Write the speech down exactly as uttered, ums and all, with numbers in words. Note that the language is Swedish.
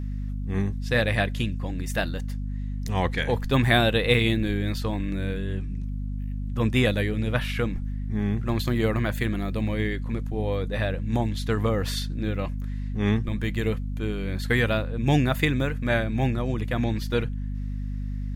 mm. så är det här King Kong istället. Okay. Och de här är ju nu en sån, de delar ju universum. Mm. De som gör de här filmerna, de har ju kommit på det här Monsterverse nu då. Mm. De bygger upp, ska göra många filmer med många olika monster.